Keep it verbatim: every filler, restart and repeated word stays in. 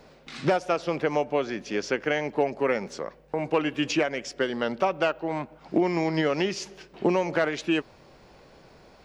De asta suntem opoziție, să creăm concurență. Un politician experimentat, de acum un unionist, un om care știe